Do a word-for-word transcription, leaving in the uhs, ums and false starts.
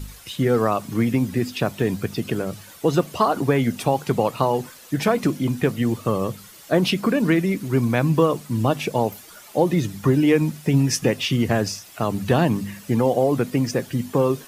tear up reading this chapter in particular was the part where you talked about how you tried to interview her and she couldn't really remember much of all these brilliant things that she has um, done, you know, all the things that people